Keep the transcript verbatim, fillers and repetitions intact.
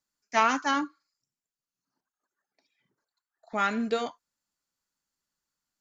stata quando